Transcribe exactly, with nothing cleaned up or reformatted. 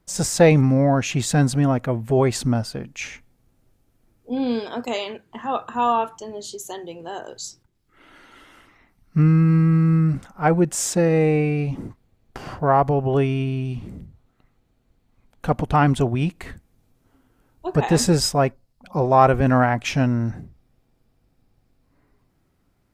To say more, she sends me like a voice message. Mm, okay, and how how often is she sending those? Mm, I would say probably a couple times a week. Okay. But this is like a lot of interaction